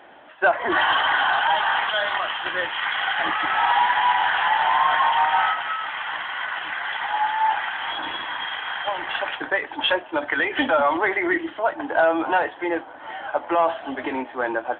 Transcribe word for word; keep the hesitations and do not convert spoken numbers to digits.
So, thank you very much for this. Thank you. Oh, I'm shocked a bit from shaking like a leaf, so I'm really, really frightened. Um, no, it's been a, a blast from beginning to end. I've had